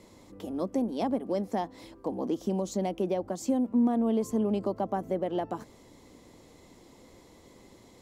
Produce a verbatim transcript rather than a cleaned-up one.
que no tenía vergüenza. Como dijimos en aquella ocasión, Manuel es el único capaz de ver la página.